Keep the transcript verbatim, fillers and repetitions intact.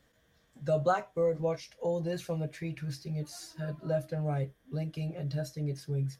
The blackbird watched all this from the tree, twisting its head left and right, blinking and testing its wings.